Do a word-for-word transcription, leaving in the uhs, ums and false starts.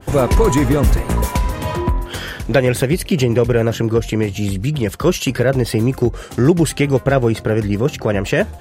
Po dziewiątej. Daniel Sawicki, dzień dobry, a naszym gościem jest dziś Zbigniew Kościk, radny sejmiku lubuskiego Prawo i Sprawiedliwość. Kłaniam się.